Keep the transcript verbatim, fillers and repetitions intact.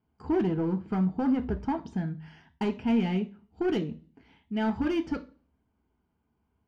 kōrero from Hohepa Thompson, aka Hori. Now Hori took